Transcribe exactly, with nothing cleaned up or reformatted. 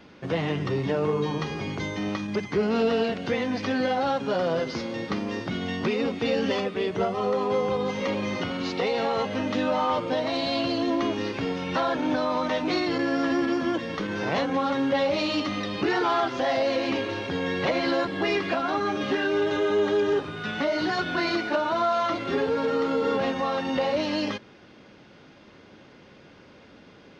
Than we know, with good friends to love us, we'll fill every blow. Stay open to all things unknown and new, and one day we'll all say, hey look, we've come through. Hey look, we've come through. And one day